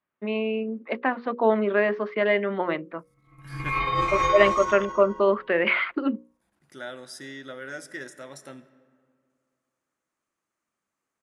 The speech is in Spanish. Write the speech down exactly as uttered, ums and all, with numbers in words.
Mi, estas son como mis redes sociales en un momento. Para encontrarme con todos ustedes. Claro, sí, la verdad es que está bastante